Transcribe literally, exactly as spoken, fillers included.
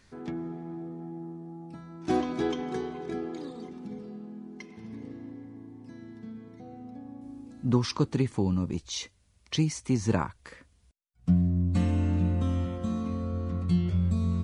Duško Trifunović, Čisti zrak.